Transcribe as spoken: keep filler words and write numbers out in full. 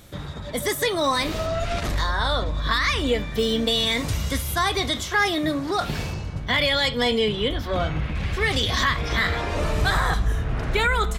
Is this thing on? Oh, hiya, B-Man. Decided to try a new look. How do you like my new uniform? Pretty hot, huh? Ah! Geralt!